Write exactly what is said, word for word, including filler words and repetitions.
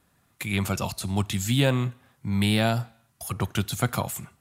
gegebenenfalls auch zu motivieren, mehr Produkte zu verkaufen.